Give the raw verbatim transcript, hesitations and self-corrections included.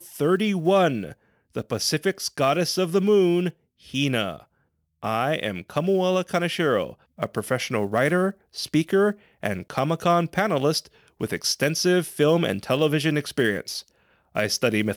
thirty-one, the Pacific's goddess of the moon, Hina. I am Kamuela Kaneshiro, a professional writer, speaker, and Comic-Con panelist with extensive film and television experience. I study mythology